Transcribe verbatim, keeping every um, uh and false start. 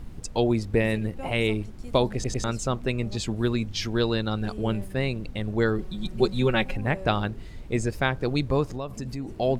It's always been, hey, focus on something and just really drill in on that one thing. And where y what you and I connect on is the fact that we both love to do all